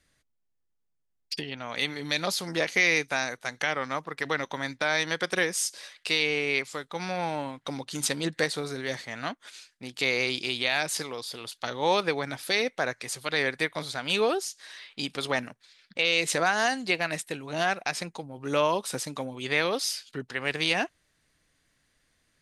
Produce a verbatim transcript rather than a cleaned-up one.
Sí, no, y menos un viaje tan, tan caro, ¿no? Porque, bueno, comenta M P tres que fue como, como quince mil pesos del viaje, ¿no? Y que ella se los, se los pagó de buena fe para que se fuera a divertir con sus amigos. Y pues bueno, eh, se van, llegan a este lugar, hacen como vlogs, hacen como videos el primer día.